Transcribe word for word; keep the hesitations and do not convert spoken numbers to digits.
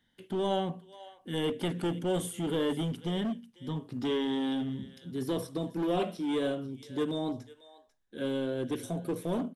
toi euh, quelques posts sur euh, LinkedIn, donc des, des offres d'emploi qui, euh, qui demandent euh, des francophones.